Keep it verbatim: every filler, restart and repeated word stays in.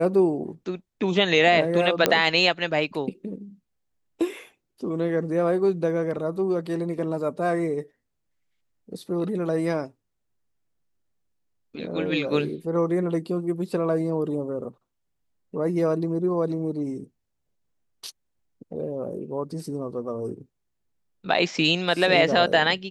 क्या तू? तू ट्यूशन ले रहा है, मैं क्या तूने बताऊँ? बताया नहीं अपने भाई को। तूने कर दिया भाई, कुछ दगा कर रहा तू, अकेले निकलना चाहता है आगे। उस पे हो रही है लड़ाइयाँ। बिल्कुल अरे बिल्कुल। भाई फिर हो रही है लड़कियों के पीछे लड़ाइयाँ हो रही हैं फिर। भाई ये वाली मेरी, वो वाली मेरी। अरे भाई बहुत ही सीन होता था भाई। भाई सीन मतलब सही ऐसा कहा होता है ना यार। कि